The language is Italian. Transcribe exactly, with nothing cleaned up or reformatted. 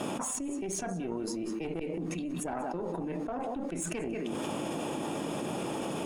bassi e sabbiosi ed è utilizzato come porto peschereccio.